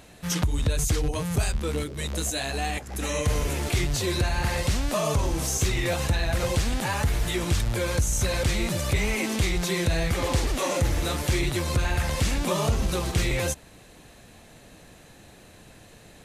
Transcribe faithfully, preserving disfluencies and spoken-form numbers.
Csak úgy lesz jó, ha felpörög, mint az elektro. Kicsi lány, oh, szia, hello, átjut össze, mint két kicsi Lego. Oh, na figyelj már, mondom mi az